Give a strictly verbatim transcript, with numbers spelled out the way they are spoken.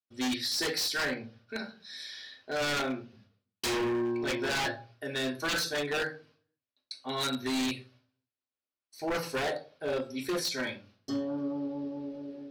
the sixth string, um, like that, and then first finger on the fourth fret of the fifth string.